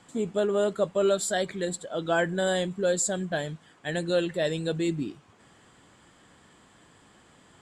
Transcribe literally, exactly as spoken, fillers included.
People were a couple of cyclists, a gardener employed sometime, and a girl carrying a baby.